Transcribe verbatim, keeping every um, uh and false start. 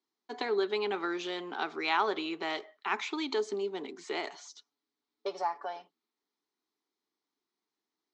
that they're living in a version of reality that actually doesn't even exist. Exactly.